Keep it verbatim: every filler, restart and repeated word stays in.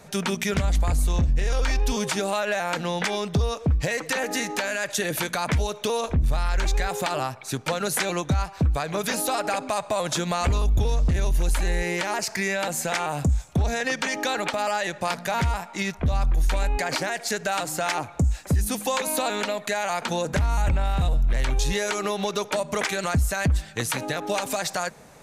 tudo que nós passou. Eu e tu de rolé no mundo. Hater de internet fica puto. Vários quer falar, se põe no seu lugar. Vai me ouvir só dar papão de maluco. Eu, você e as crianças correndo e brincando pra lá e pra cá. E toca o funk que a gente dança. Se isso for um sonho, não quero acordar, não. Nem o dinheiro no mundo compra o que nós sente. Esse tempo afastado